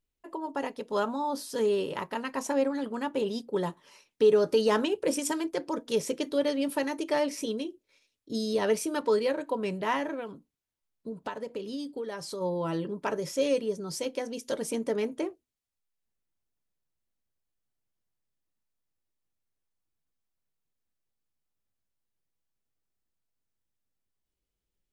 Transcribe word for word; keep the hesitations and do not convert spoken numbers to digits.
como para que podamos eh, acá en la casa ver una- alguna película, pero te llamé precisamente porque sé que tú eres bien fanática del cine y a ver si me podría recomendar um, un par de películas o algún par de series, no sé, ¿qué has visto recientemente?